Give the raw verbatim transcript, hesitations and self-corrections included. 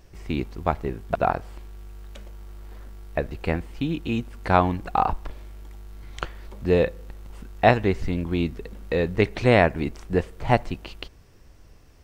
see it what it does. As you can see, it count up the everything with uh, declared with the static key.